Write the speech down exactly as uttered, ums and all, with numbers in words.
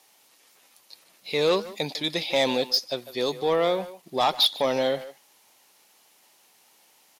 Hill and through the hamlets of Villboro, Locks Corner,